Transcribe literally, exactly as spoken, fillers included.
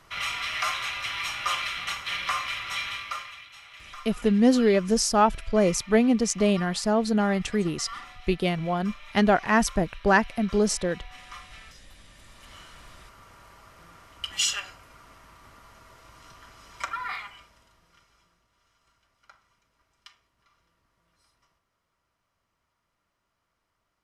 If the misery of this soft place bring in disdain ourselves and our entreaties, began one, and our aspect black and blistered.